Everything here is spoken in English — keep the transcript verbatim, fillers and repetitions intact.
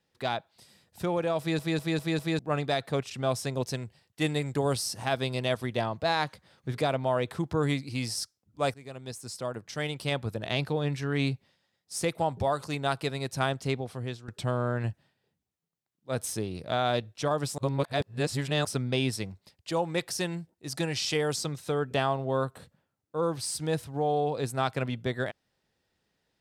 Got Philadelphia's Philadelphia's running back coach Jamel Singleton didn't endorse having an every down back. We've got Amari Cooper. He, he's likely going to miss the start of training camp with an ankle injury. Saquon Barkley not giving a timetable for his return. Let's see. Uh, Jarvis, this here's now. It's amazing. Joe Mixon is going to share some third down work. Irv Smith role is not going to be bigger.